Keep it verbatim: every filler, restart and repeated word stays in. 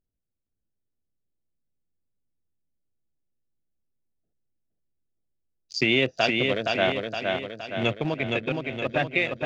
Sí, exacto, por eso, o sea, no es como que esté, o sea, es que